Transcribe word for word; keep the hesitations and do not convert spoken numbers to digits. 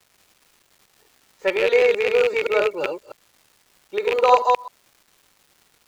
Secondly, we will C plus plus. Click on the